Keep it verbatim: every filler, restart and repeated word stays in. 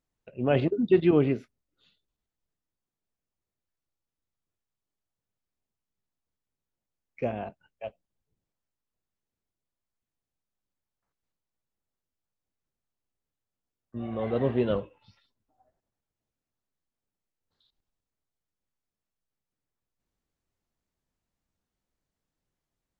Imagina no dia de hoje isso. Cara, não, ainda não vi, não.